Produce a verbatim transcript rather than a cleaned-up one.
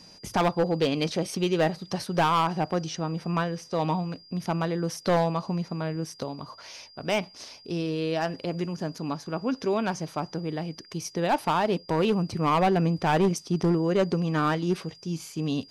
stava poco bene, cioè si vedeva era tutta sudata, poi diceva mi fa male lo stomaco, mi, mi fa male lo stomaco, mi fa male lo stomaco, va bene, e è venuta insomma sulla poltrona, si è fatto quella che, che si doveva fare e poi continuava a lamentare questi dolori addominali fortissimi.